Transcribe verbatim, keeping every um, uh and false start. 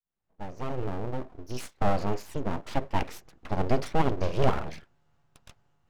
La zone longue dispose ainsi d'un prétexte pour détruire des villages.